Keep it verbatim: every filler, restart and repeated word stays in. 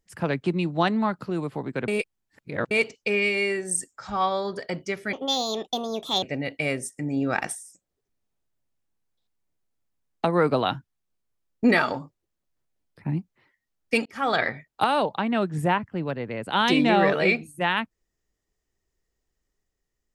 It's color. Give me one more clue before we go to it, here. It is called a different name in the U K than it is in the U S. Arugula. No. Okay. Think color. Oh, I know exactly what it is. I Do know you really? exactly.